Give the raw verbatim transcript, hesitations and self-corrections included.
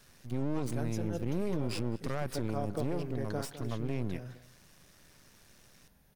Гиозные евреи уже утратили надежду на восстановление.